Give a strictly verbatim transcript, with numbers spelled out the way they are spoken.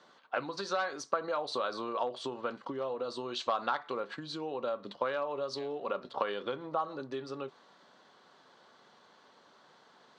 Also muss ich sagen, ist bei mir auch so. Also auch so, wenn früher oder so, ich war nackt oder Physio oder Betreuer oder so oder Betreuerin dann in dem Sinne.